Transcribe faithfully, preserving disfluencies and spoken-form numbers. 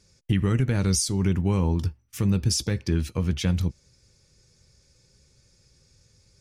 He wrote about a sordid world from the perspective of a gentleman.